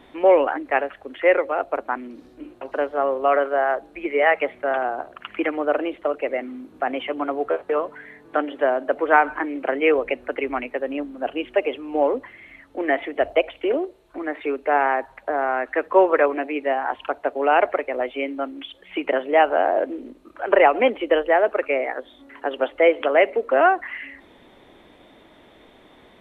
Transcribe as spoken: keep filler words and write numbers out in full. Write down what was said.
molt encara es conserva, per tant, nosaltres a l'hora d'idear aquesta Fira Modernista el que vam, va néixer amb una vocació doncs, de, de posar en relleu aquest patrimoni que tenia un modernista, que és molt, una ciutat tèxtil, una ciutat eh, que cobra una vida espectacular perquè la gent doncs, s'hi trasllada, realment s'hi trasllada perquè es, es vesteix de l'època,